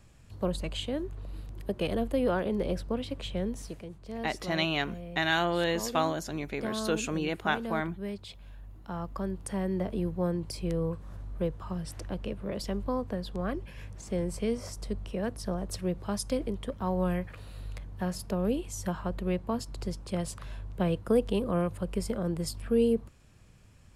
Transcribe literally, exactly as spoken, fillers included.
explore section. Okay, and after you are in the explore sections, you can just at ten a.m. Like, and always follow us on your favorite social media platform. Which uh, content that you want to repost. Okay, for example, this one, since it's too cute, so let's repost it into our uh, story. So how to repost is just by clicking or focusing on this three